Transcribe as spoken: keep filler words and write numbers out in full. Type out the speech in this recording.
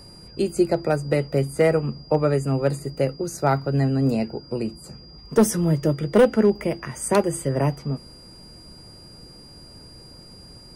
I Cicaplast B pet serum obavezno uvrstite u svakodnevnu njegu lica. To su moje tople preporuke, a sada se vratimo